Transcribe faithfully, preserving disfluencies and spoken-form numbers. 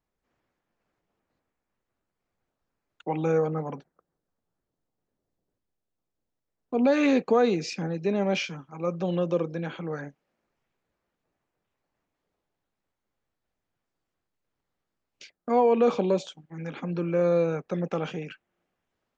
والله وانا برضه. والله كويس، يعني الدنيا ماشيه على قد ما نقدر، الدنيا حلوه يعني. اه والله خلصته يعني الحمد لله، تمت على خير.